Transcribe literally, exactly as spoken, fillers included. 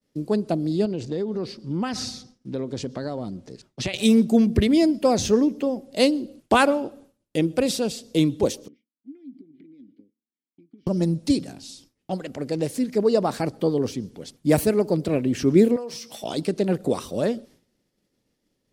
cincuenta millones de euros más de lo que se pagaba antes. O sea, incumplimiento absoluto en paro, empresas e impuestos. No incumplimiento, incluso mentiras. Hombre, porque decir que voy a bajar todos los impuestos y hacer lo contrario y subirlos, jo, hay que tener cuajo, ¿eh?